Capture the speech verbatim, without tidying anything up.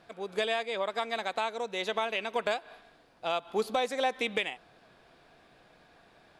පුද්ගලයාගේ හොරකම් ගැන කතා කරොත් දේශපාලනට එනකොට පුස් බයිසිකලයක් තිබ්බේ නැහැ.